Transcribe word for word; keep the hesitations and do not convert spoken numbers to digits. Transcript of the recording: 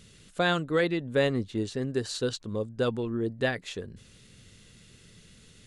found great advantages in this system of double redaction.